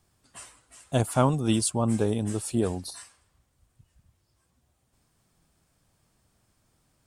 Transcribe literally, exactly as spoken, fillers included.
I found these one day in the fields.